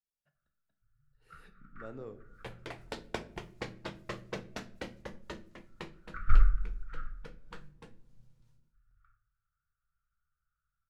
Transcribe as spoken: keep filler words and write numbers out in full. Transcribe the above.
Mano,